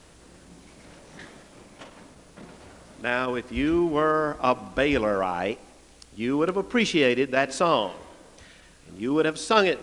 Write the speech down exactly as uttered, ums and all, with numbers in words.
Now, if you were a Baylorite, you would have appreciated that song. And you would have sung it